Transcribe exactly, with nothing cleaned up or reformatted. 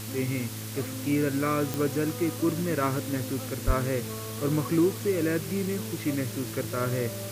सकते हैं कि फ़कीर अल्लाह अज़्ज़ व जल के कुर्ब में राहत महसूस करता है और मखलूक से अलहदगी में खुशी महसूस करता है।